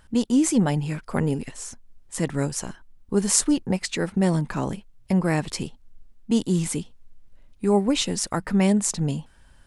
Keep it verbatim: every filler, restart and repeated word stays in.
"Be easy, Mynheer Cornelius," said Rosa, with a sweet mixture of melancholy and gravity. "Be easy. Your wishes are commands to me.